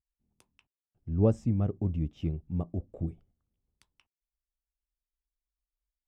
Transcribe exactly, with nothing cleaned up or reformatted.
Lwasi mar odiochieng' ma okwe.